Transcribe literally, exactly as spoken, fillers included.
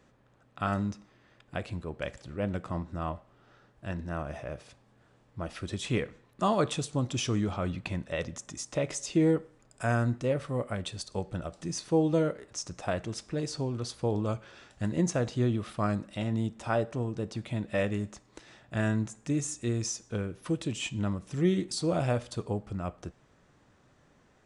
And I can go back to the render comp now, and now I have my footage here. Now I just want to show you how you can edit this text here, and therefore I just open up this folder. It's the titles placeholders folder, and inside here you find any title that you can edit. And this is uh, footage number three, so I have to open up the